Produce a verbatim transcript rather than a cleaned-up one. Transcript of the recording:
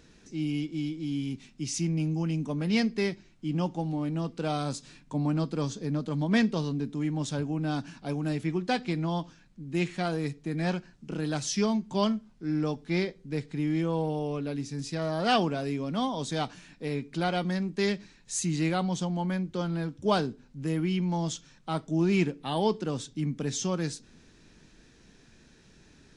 Y, y, y, y sin ningún inconveniente, y no como en otras como en otros en otros momentos donde tuvimos alguna alguna dificultad que no deja de tener relación con lo que describió la licenciada Daura, digo, ¿no? O sea, eh, claramente si llegamos a un momento en el cual debimos acudir a otros impresores